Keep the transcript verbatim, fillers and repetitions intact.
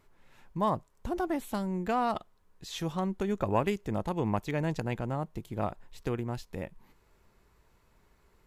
まあ田辺さんが主犯というか悪いっていうのは多分間違いないんじゃないかなって気がしておりまして、